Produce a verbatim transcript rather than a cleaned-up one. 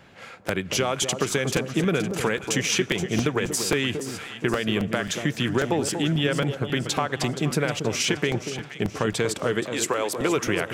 that it judged to present an imminent threat to shipping in the Red Sea. Iranian-backed Houthi rebels in Yemen have been targeting international shipping in protest over Israel's military action.